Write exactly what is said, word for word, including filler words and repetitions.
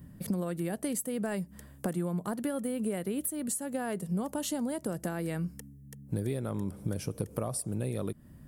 tehnoloģiju attīstībai, par jomu atbildīgie rīcību sagaida no pašiem lietotājiem. Nevienam mēs šo te prasmi neielikt